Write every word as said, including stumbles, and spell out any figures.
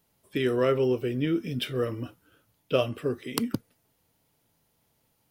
The arrival of a new interim, Don Purkey.